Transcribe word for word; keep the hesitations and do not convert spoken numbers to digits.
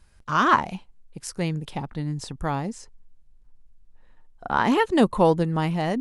"I?" exclaimed the captain in surprise. "I have no cold in my head.